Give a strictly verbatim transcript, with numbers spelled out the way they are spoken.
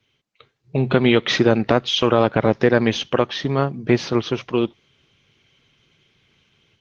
Un camió accidentat sobre la carretera més pròxima vessa els seus productes.